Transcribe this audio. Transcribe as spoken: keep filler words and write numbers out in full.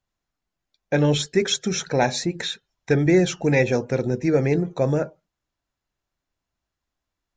En els textos clàssics també es coneix alternativament com a